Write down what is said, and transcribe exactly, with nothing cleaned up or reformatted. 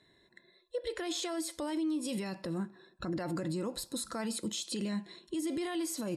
и прекращалась в половине девятого, когда в гардероб спускались учителя и забирали свои